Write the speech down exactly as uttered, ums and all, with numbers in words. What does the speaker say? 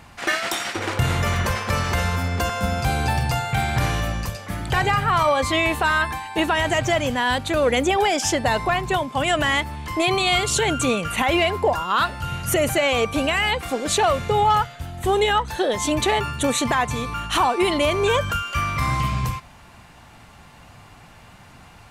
大家好，我是玉芳。玉芳要在这里呢，祝人间卫视的观众朋友们年年顺景、财源广，岁岁平安、福寿多，福牛贺新春，诸事大吉，好运连年。